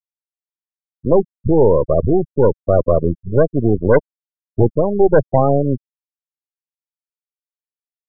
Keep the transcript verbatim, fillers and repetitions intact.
Look poor, babu, poor papa, executive look, which only defines